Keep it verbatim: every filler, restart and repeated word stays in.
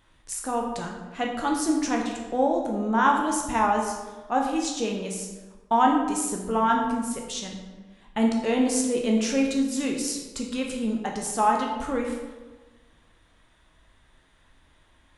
The sculptor had concentrated all the marvellous powers of his genius on this sublime conception, and earnestly entreated Zeus to give him a decided proof